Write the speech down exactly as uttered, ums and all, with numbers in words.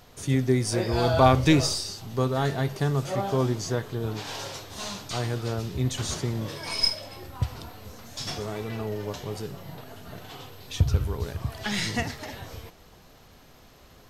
a few days ago about this, but I, I cannot recall exactly. I had an interesting, but I don't know what was it. I should have wrote it.